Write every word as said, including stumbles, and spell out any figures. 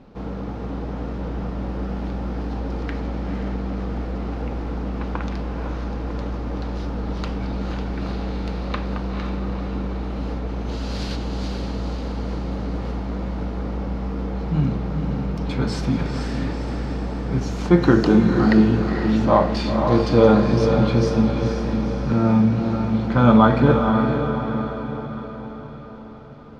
Interesting. It's thicker than I thought, but uh, it's interesting. Um, kind of like it.